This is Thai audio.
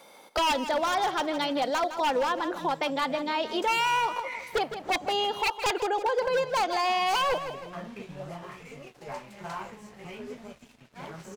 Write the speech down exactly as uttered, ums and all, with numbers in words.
ก่อนจะว่าจะทำยังไงเนี่ยเล่าก่อนว่ามันขอแต่งงานยังไงอีโดสิบกว่าปีคบกันคุณนึกว่าจะไม่ได้แต่งแล้ว